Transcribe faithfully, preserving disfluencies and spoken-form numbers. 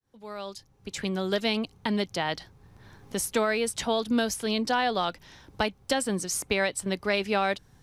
World between the living and the dead. The story is told mostly in dialogue by dozens of spirits in the graveyard